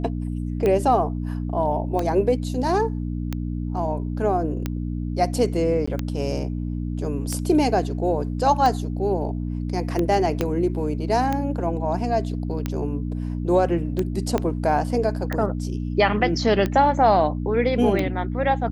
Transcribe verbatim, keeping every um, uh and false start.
그래서 어 뭐 양배추나 어 그런 야채들 이렇게 좀 스팀해 가지고 쪄 가지고 그냥 간단하게 올리브 오일이랑 그런 거 해 가지고 좀 노화를 늦 늦춰 볼까 생각하고 그럼 있지. 음. 양배추를 쪄서 올리브 음. 오일만 뿌려서